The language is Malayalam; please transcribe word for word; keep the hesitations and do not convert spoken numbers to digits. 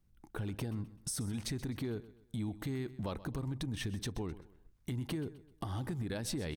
കളിക്കാൻ Sunil ഛേത്രിക്ക് U K work permit നിഷേധിച്ചപ്പോൾ എനിക്ക് ആകെ നിരാശയായി.